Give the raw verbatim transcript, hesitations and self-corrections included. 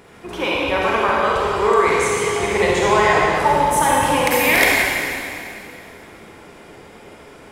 King, they're one of our local breweries. You can enjoy a cold Sun King beer